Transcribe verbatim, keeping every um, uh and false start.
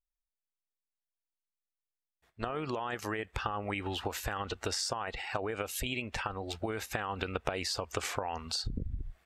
No live red palm weevils were found at this site, however feeding tunnels were found in the base of the fronds.